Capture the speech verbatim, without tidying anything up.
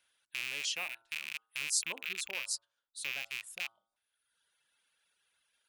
and they shot at him, and smote his horse, so that he fell.